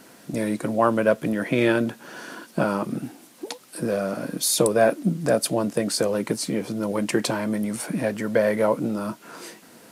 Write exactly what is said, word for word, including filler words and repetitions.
You know, you can warm it up in your hand. Um, the, so that that's one thing. So like it's in the winter time and you've had your bag out in the